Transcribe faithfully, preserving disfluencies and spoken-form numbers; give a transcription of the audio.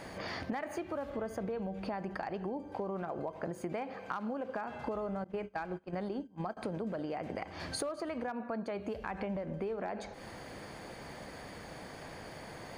ನರಸೀಪುರ ಪುರಸಭೆ ಮುಖ್ಯಾಧಿಕಾರಿಗೂ ಕೊರೋನಾ ಒಕ್ಕರಿಸಿದೆ. ಆ ಮೂಲಕ ಕೊರೋನಾಗೆ ತಾಲೂಕಿನಲ್ಲಿ ಮತ್ತೊಂದು ಬಲಿಯಾಗಿದೆ. ಸೋಸಲೆ ಗ್ರಾಮ ಪಂಚಾಯಿತಿ ಅಟೆಂಡರ್ ದೇವರಾಜ್